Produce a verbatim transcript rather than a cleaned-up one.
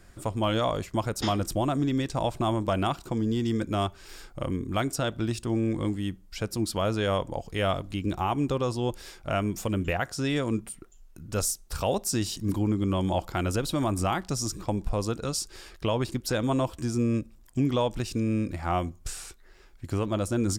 Einfach mal, ja, ich mache jetzt mal eine zweihundert Millimeter Aufnahme bei Nacht, kombiniere die mit einer ähm, Langzeitbelichtung, irgendwie schätzungsweise ja auch eher gegen Abend oder so, ähm, von einem Berg sehe, und das traut sich im Grunde genommen auch keiner. Selbst wenn man sagt, dass es ein Composite ist, glaube ich, gibt es ja immer noch diesen unglaublichen, ja, pff, wie soll man das nennen? Es